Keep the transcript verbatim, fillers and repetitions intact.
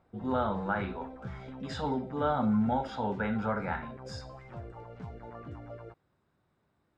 Soluble en l'aigua i soluble en molts solvents orgànics.